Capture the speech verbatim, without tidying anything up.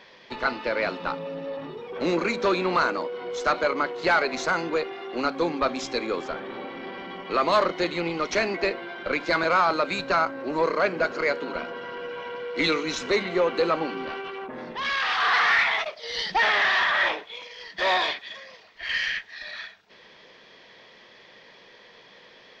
realtà. Un rito inumano sta per macchiare di sangue una tomba misteriosa. La morte di un innocente richiamerà alla vita un'orrenda creatura. Il risveglio della mummia.